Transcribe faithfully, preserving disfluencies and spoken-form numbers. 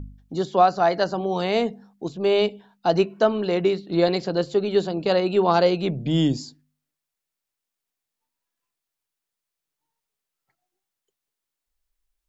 जो स्वयं सहायता समूह है उसमें अधिकतम लेडीज यानी सदस्यों की जो संख्या रहेगी वहां रहेगी बीस।